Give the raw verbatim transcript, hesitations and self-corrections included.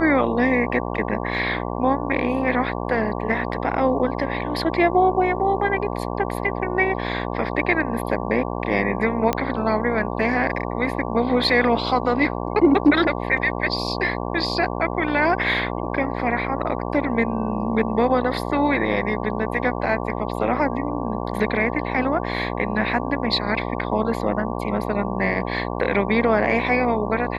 والله هي جت كده. المهم ايه، رحت طلعت بقى وقلت بحلو صوت يا بابا يا ماما انا جبت ستة وتسعين في المية. فافتكر ان السباك، يعني دي من المواقف اللي انا عمري ما انساها، مسك بابا وشاله وحضني ولفني في الش- في الشقة كلها، وكان فرحان اكتر من من بابا نفسه يعني بالنتيجة بتاعتي. فبصراحة دي من الذكريات الحلوة، ان حد مش عارفك خالص ولا انتي مثلا تقربي له ولا اي حاجة، هو مجرد